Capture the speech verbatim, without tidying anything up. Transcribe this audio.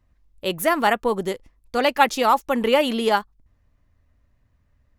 Exam வரப்போகுது, தொலைக்காட்சிய of பண்றியா இல்லியா?